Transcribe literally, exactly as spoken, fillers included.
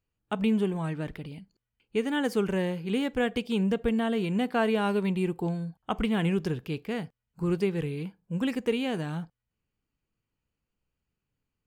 அப்படின்னு சொல்லுவான் ஆழ்வார்க்கடியான். எதனால சொல்ற, இளைய பிராட்டிக்கு இந்த பெண்ணால என்ன காரியம் ஆக வேண்டியிருக்கும் அப்படின்னு அனிருத்தர் கேட்க, குருதேவரே உங்களுக்கு தெரியாதா,